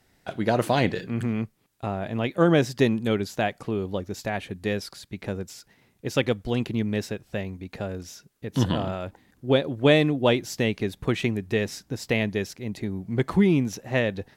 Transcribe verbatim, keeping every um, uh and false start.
we got to find it. Mm-hmm. Uh, and like Hermes didn't notice that clue of like the stash of discs because it's it's like a blink and you miss it thing because it's mm-hmm. uh when when Whitesnake is pushing the disc the stand disc into McQueen's head,